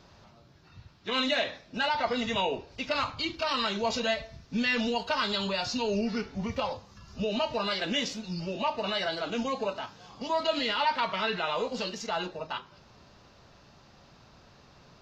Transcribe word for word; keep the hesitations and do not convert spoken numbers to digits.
Jama nije na la ka pe mi di ma o ikana ikana na iwo so de me mo kana nyangwe asno ube ube kawo mo ma pora na yira ne mo ma pora na yira ngala me mbolo korota mbolo do mi ala ka ba hali dala o ko so ndisi ka ale korota